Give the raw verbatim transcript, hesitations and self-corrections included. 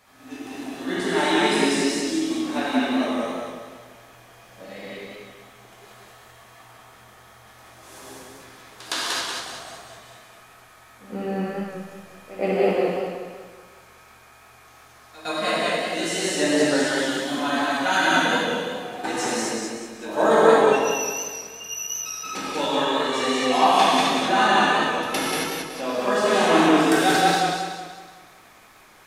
Richard, I use this to keep from cutting the logo. Mm. Wait a minute. Okay, this is the version of my diamond. It says the vertical floor is off the diamond. So first thing I want to do is